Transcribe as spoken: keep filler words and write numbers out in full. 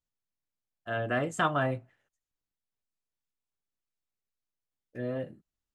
Ờ, đấy xong rồi. ờ,